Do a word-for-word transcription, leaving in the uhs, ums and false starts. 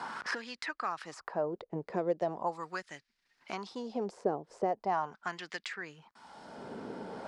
So he took off his coat and covered them over with it, and he himself sat down under the tree.